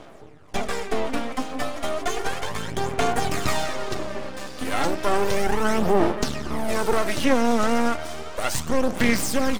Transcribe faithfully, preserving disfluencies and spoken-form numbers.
Κι αν τα όνειρά μου μια βραδιά τα σκορπίσαν